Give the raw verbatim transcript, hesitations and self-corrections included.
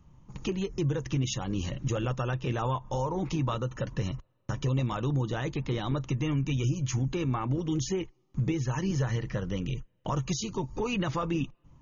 के लिए इबरत की निशानी है, जो अल्लाह ताला के अलावा औरों की इबादत करते हैं, ताकि उन्हें मालूम हो जाए कि क़यामत के दिन उनके यही झूठे माबूद उनसे बेजारी जाहिर कर देंगे और किसी को कोई नफा भी